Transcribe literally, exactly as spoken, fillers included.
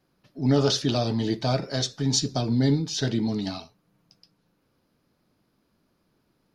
Una desfilada militar és principalment cerimonial.